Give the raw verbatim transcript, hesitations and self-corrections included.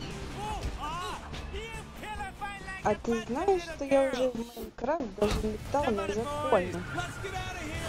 А ты знаешь, что я уже в Майнкрафт даже летал на законе?